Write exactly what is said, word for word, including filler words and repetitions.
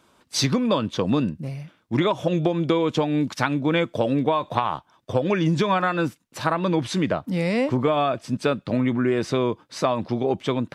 지금 논점은 네. 우리가 홍범도 정 장군의 공과 과, 공을 인정 안 하는 사람은 없습니다. 예. 그가 진짜 독립을 위해서 싸운 그거 업적은